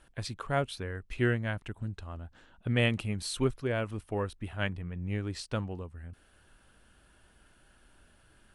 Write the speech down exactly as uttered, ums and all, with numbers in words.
As he crouched there, peering after Quintana, a man came swiftly out of the forest behind him and nearly stumbled over him.